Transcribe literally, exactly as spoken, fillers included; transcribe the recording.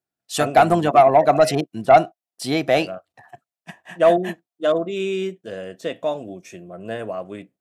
削減通脹法，我攞咁多錢唔準，自己俾。有有啲誒、呃，即係江湖傳聞咧，話會